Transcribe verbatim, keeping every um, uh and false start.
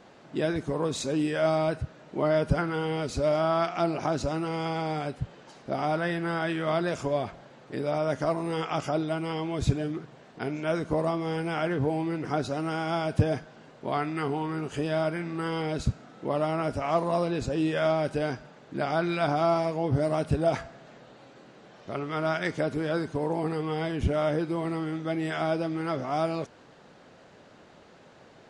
يذكر السيئات ويتناسى الحسنات. فعلينا أيها الإخوة إذا ذكرنا أخا لنا مسلم أن نذكر ما نعرفه من حسناته وأنه من خيار الناس، ولا نتعرض لسيئاته لعلها غفرت له. فالملائكة يذكرون ما يشاهدون من بني آدم من أفعال